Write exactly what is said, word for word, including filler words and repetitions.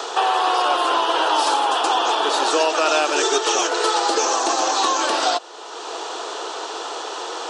This is all about having a good time.